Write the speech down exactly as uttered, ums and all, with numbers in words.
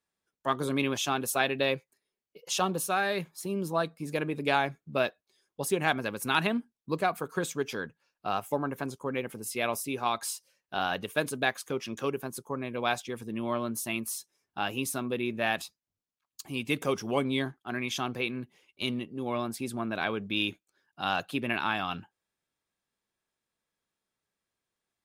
Broncos are meeting with Sean Desai today. Sean Desai seems like he's going to be the guy, but we'll see what happens. If it's not him, look out for Chris Richard, uh, former defensive coordinator for the Seattle Seahawks, uh, defensive backs coach and co-defensive coordinator last year for the New Orleans Saints. Uh, he's somebody that he did coach one year underneath Sean Payton in New Orleans. He's one that I would be uh, keeping an eye on.